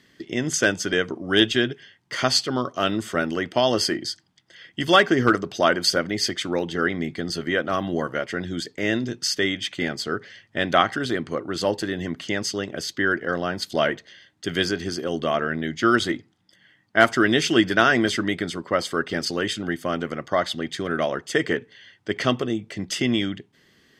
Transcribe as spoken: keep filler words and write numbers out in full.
insensitive, rigid, customer-unfriendly policies. You've likely heard of the plight of seventy-six-year-old Jerry Meekins, a Vietnam War veteran whose end-stage cancer and doctors' input resulted in him canceling a Spirit Airlines flight to visit his ill daughter in New Jersey. After initially denying Mister Meekins' request for a cancellation refund of an approximately two hundred dollars ticket, the company continued